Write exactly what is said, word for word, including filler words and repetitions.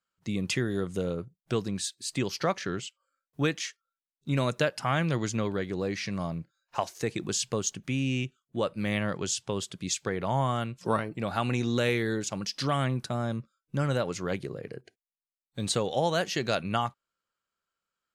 the interior of the building's steel structures, which, you know, at that time there was no regulation on how thick it was supposed to be, what manner it was supposed to be sprayed on, right? You know, how many layers, how much drying time. None of that was regulated. And so all that shit got knocked.